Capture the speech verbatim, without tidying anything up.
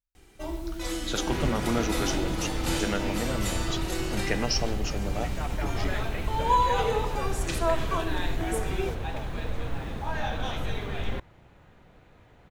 S'escolta en algunes ocasions, generalment en nens, en què no solen assenyalar l'origen.